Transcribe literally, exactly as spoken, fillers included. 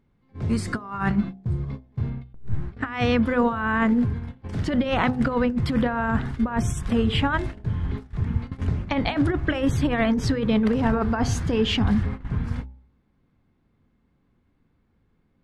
He's gone. Hi everyone. Today I'm going to the bus station. And every place here in Sweden we have a bus station.